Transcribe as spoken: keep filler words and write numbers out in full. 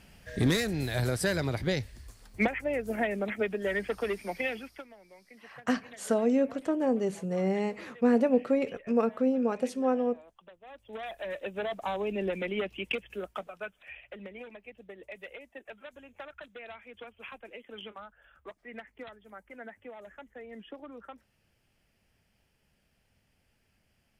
ايمان اهلا وسهلا مرحبا. مرحبا يا زهير مرحبا بالله ننسى كل اسمه فينا جوستومون دونك انت あ、そういうことなんですね。まあでもクイーン、まあ、クイーンも私もあの القبضات واضراب اعوان الماليه في كافه القبضات الماليه ومكاتب الاداءات. الاضراب اللي انطلق البارح يتواصل حتى لاخر الجمعه. وقت اللي نحكيو على الجمعه كنا نحكيو على خمسة ايام شغل والخمس